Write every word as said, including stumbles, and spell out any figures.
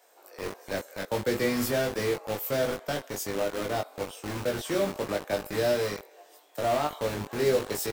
La, la competencia de oferta que se valora por su inversión, por la cantidad de trabajo, de empleo que se